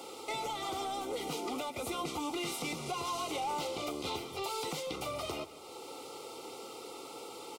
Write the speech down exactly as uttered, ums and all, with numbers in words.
Una canción publicitaria.